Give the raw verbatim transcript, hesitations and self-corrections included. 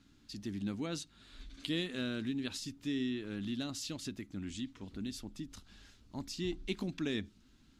cité villeneuvoise, qu'est euh, l'université euh, Lilin Sciences et Technologies, pour donner son titre entier et complet.